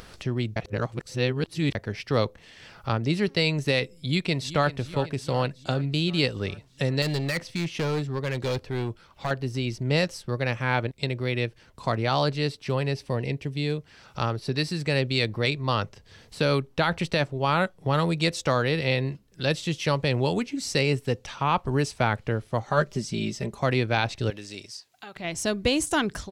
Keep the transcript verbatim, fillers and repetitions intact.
to read better, to check her stroke. Um, these are things that you can start to focus on immediately. And then the next few shows, we're going to go through heart disease myths. We're going to have an integrative cardiologist join us for an interview. Um, so this is going to be a great month. So Doctor Steph, why, why don't we get started and let's just jump in. What would you say is the top risk factor for heart disease and cardiovascular disease? Okay, so based on